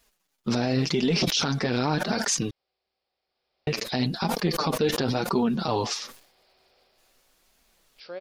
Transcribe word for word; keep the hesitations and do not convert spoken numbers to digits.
Weil die Lichtschranke Radachsen hält ein abgekoppelter Waggon auf.